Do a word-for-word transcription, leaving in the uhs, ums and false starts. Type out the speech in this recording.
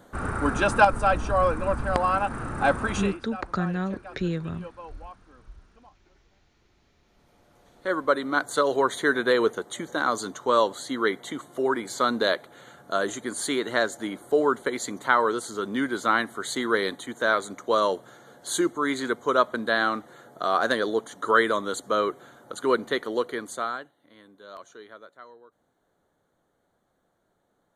We're just outside Charlotte, North Carolina. I appreciate you stopping by to check out this video boat walkthrough. Come on. Hey everybody, Matt Selhorst here today with a two thousand twelve Sea Ray two forty Sundeck. Uh, as you can see, it has the forward-facing tower. This is a new design for Sea Ray in two thousand twelve. Super easy to put up and down. Uh, I think it looks great on this boat. Let's go ahead and take a look inside, and uh, I'll show you how that tower works.